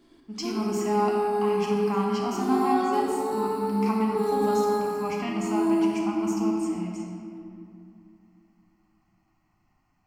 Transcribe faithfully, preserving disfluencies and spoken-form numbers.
'n Thema bisher eigentlich noch gar nicht auseinandergesetzt und kann mir nur grob was drunter vorstellen, deshalb bin ich gespannt, was du erzählst.